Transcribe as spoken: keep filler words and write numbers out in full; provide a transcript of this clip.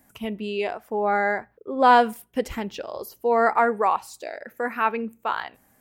can be for love potentials, for our roster, for having fun.